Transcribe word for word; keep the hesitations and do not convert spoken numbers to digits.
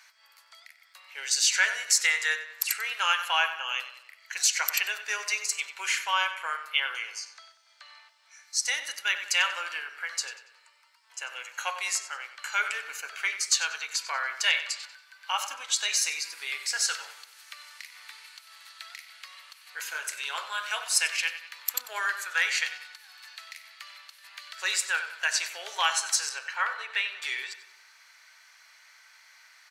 Here is Australian Standard three nine five nine, Construction of Buildings in Bushfire-Prone Areas. Standards may be downloaded and printed. Downloaded copies are encoded with a predetermined expiry date, after which they cease to be accessible. Refer to the online help section for more information. Please note that if all licenses are currently being used,